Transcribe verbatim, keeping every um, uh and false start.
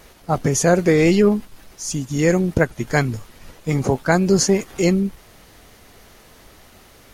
A pesar de ello, siguieron practicando, enfocándose en